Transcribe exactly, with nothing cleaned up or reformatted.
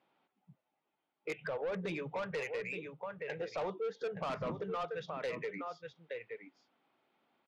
It covered the Yukon Territory and the southwestern part of the Northwestern Territories.